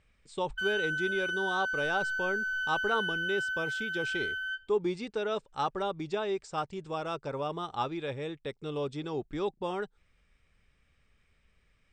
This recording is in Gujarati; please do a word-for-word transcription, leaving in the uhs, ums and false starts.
સોફ્ટવેર એન્જિનિયરનો આ પ્રયાસ પણ આપણા મનને સ્પર્શી જશે તો બીજી તરફ આપણા બીજા એક સાથી દ્વારા કરવામાં આવી રહેલ ટેકનોલોજીનો ઉપયોગ પણ